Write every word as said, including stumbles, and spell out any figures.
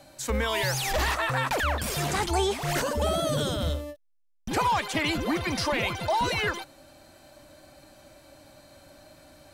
It's familiar. Dudley! Come on, Kitty! We've been training all year.